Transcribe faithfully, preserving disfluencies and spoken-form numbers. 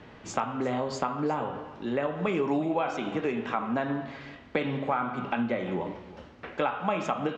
ซ้ำแล้วซ้ำเล่าแล้วไม่รู้ว่าสิ่งที่ตัวเองทำนั้นเป็นความผิดอันใหญ่หลวงกลับไม่สำนึก